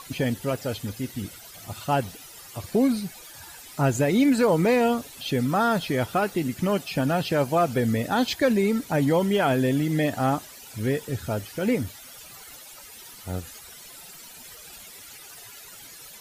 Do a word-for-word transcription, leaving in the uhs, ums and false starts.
שהאינפלציה השנתית היא אחד אחוז, אז האם זה אומר שמה שיכלתי לקנות שנה שעברה ב-מאה שקלים, היום יעלה לי מאה ואחד שקלים? אז